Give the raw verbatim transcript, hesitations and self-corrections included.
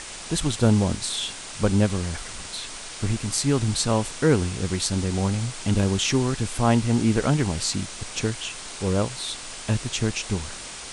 This was done once, but never afterwards, for he concealed himself early every Sunday morning, and I was sure to find him either under my seat at church or else at the church door.